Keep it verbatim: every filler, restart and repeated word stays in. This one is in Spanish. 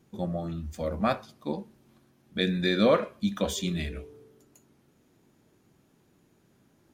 como informático, vendedor y cocinero.